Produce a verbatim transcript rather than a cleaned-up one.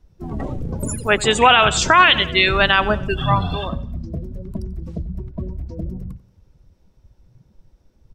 Which is what I was trying to do, and I went through the wrong door.